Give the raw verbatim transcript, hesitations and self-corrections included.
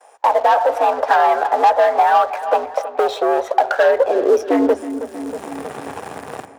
At about the same time, another now extinct species occurred in eastern